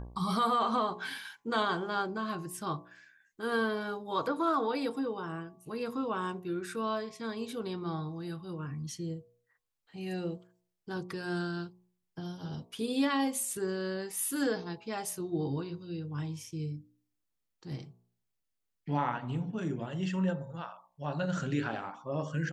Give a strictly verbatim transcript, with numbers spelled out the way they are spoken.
哦，那那那还不错。嗯，我的话我也会玩，我也会玩，比如说像英雄联盟，我也会玩一些，还有那个呃 P S 四还 P S 五，我也会玩一些。对。哇，您会玩英雄联盟啊？哇，那个很厉害啊，和很少。